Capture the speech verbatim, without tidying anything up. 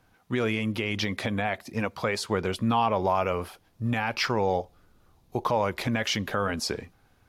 really engage and connect in a place where there's not a lot of natural, we'll call it connection currency.